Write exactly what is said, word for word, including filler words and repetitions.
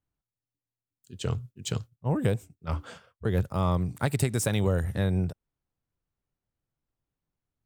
You're chilling. You're chilling. Oh, we're good. No, we're good. Um, I could take this anywhere, and